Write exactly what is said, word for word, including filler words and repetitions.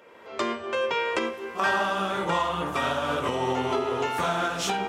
I want that old-fashioned